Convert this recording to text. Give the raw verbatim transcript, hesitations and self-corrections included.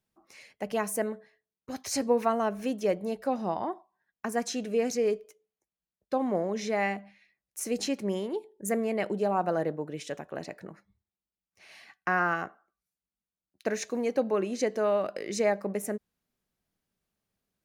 tak já jsem potřebovala vidět někoho a začít věřit tomu, že cvičit míň ze mě neudělá velrybu, když to takhle řeknu. A trošku mě to bolí, že to, že jakoby jsem